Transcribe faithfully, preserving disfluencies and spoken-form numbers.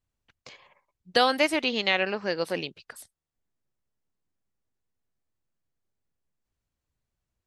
¿Dónde se originaron los Juegos Olímpicos?